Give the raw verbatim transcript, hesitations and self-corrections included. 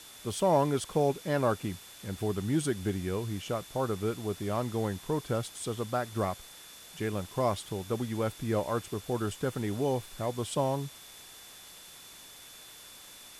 The song is called Anarchy, and for the music video, he shot part of it with the ongoing protests as a backdrop. Jalen Cross told W F P L Arts reporter Stephanie Wolf how the song